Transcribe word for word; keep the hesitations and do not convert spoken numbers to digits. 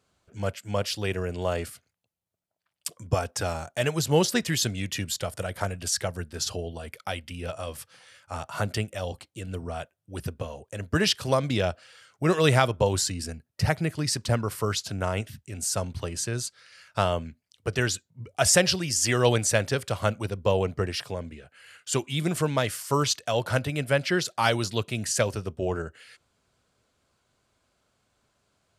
much, much later in life. But, uh, and it was mostly through some YouTube stuff that I kind of discovered this whole like idea of uh, hunting elk in the rut with a bow. And in British Columbia, we don't really have a bow season. Technically September first to ninth in some places. Um, but there's essentially zero incentive to hunt with a bow in British Columbia. So even from my first elk hunting adventures, I was looking south of the border.